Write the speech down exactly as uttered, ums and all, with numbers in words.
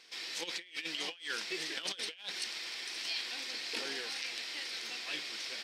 Okay, then you want your helmet back? Or your life protect?